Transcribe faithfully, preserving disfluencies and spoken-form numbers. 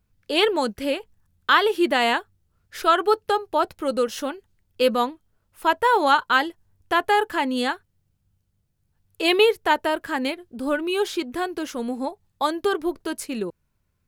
এর মধ্যে আল হিদায়া, সর্বোত্তম পথপ্রদর্শন এবং ফাতাওয়া আল তাতারখানিয়া, এমির তাতারখানের ধর্মীয় সিদ্ধান্তসমূহ অন্তর্ভুক্ত ছিল।